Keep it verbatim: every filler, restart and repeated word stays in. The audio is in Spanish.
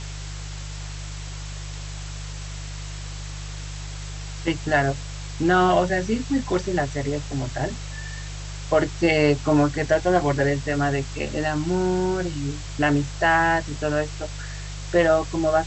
Sí, claro. No, o sea, sí es muy cursi la serie como tal, porque como que trata de abordar el tema de que el amor y la amistad y todo esto, pero como